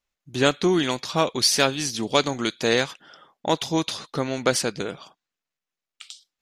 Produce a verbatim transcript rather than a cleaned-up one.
Bientôt il entra au service du roi d'Angleterre, entre autres comme ambassadeur.